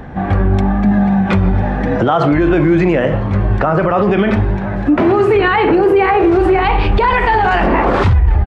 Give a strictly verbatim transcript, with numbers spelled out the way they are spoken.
Last video पे views ही नहीं आए, कहां से बढ़ा दूं पेमेंट? व्यूज नहीं आए, व्यूज नहीं आए, व्यूज नहीं आए, क्या रट्टा लगा रखा है?